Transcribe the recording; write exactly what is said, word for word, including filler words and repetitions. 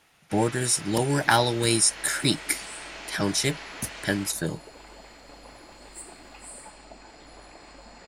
Borders Lower Alloways Creek Township, Pennsville.